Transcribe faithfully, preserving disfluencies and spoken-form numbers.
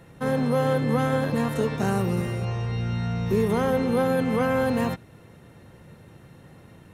Run, run, run after power. We run, run, run after